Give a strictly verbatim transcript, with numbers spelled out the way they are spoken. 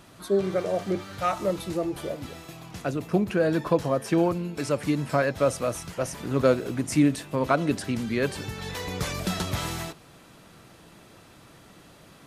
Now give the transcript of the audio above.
dann auch mit Partnern zusammenzuarbeiten. Also punktuelle Kooperation ist auf jeden Fall etwas, was, was sogar gezielt vorangetrieben wird.